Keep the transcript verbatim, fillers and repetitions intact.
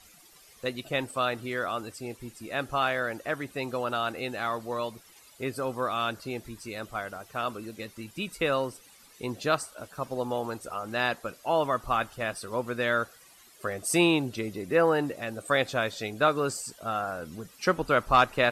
that you can find here on the T M P T Empire, and everything going on in our world is over on T M P T empire dot com, but you'll get the details in just a couple of moments on that. But all of our podcasts are over there. Francine, J J Dillon, and the franchise Shane Douglas uh, with Triple Threat Podcast.